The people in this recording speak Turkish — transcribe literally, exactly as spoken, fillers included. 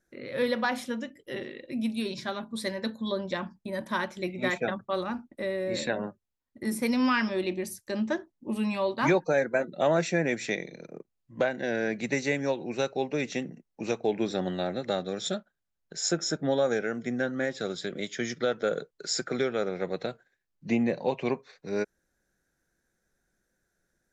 E, öyle başladık. E, gidiyor inşallah bu sene de kullanacağım. Yine tatile giderken İnşallah. falan. E, İnşallah. senin var mı öyle bir sıkıntı uzun yolda? Yok, hayır, ben ama şöyle bir şey. Ben e, gideceğim yol uzak olduğu için, uzak olduğu zamanlarda daha doğrusu sık sık mola veririm, dinlenmeye çalışırım. E, çocuklar da sıkılıyorlar arabada. Dinle oturup